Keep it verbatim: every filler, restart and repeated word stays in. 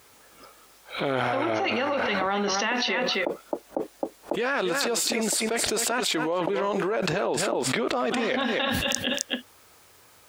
Uh, what's that yellow thing around the statue? Yeah, let's yeah, just let's inspect the statue while we're on Red Hills. Good idea.